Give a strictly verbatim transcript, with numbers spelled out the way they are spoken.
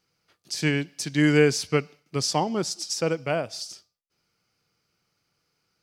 to, to do this, but the psalmist said it best.